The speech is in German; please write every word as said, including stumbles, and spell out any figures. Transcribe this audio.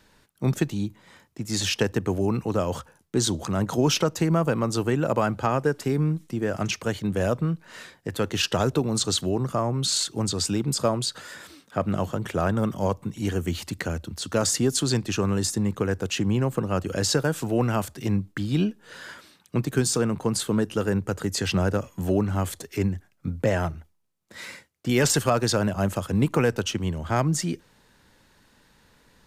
Und für die, die diese Städte bewohnen oder auch besuchen. Ein Großstadtthema, wenn man so will, aber ein paar der Themen, die wir ansprechen werden, etwa Gestaltung unseres Wohnraums, unseres Lebensraums, haben auch an kleineren Orten ihre Wichtigkeit. Und zu Gast hierzu sind die Journalistin Nicoletta Cimino von Radio S R F, wohnhaft in Biel, und die Künstlerin und Kunstvermittlerin Patricia Schneider, wohnhaft in Bern. Die erste Frage ist eine einfache. Nicoletta Cimino, haben Sie